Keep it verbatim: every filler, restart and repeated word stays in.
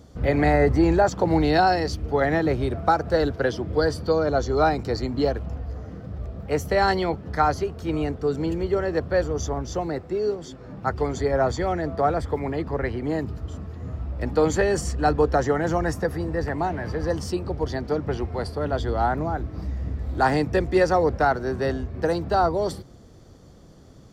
En Medellín las comunidades pueden elegir parte del presupuesto de la ciudad en que se invierte. Este año casi quinientos mil millones de pesos son sometidos a consideración en todas las comunas y corregimientos. Entonces las votaciones son este fin de semana, ese es el cinco por ciento del presupuesto de la ciudad anual. La gente empieza a votar desde el treinta de agosto.